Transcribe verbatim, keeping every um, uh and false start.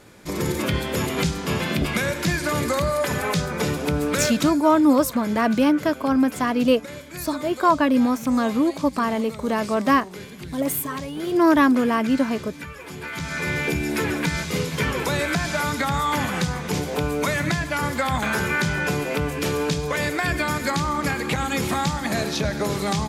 छिटो गर्नुहोस् भन्दा ब्याङ्कका कर्मचारीले सबैका अगाडि मसँग रुखो पाराले कुरा गर्दा मलाई साह्रै नराम्रो लागिरहेको थियो।